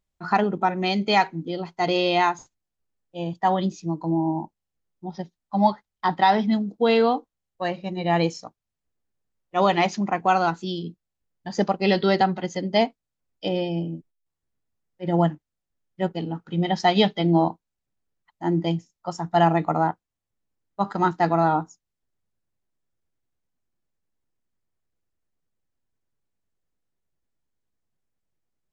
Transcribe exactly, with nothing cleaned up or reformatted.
trabajar grupalmente, a cumplir las tareas. Eh, está buenísimo como, como, se- como a través de un juego puedes generar eso. Pero bueno, es un recuerdo así, no sé por qué lo tuve tan presente, eh, pero bueno, creo que en los primeros años tengo bastantes cosas para recordar. ¿Vos qué más te acordabas?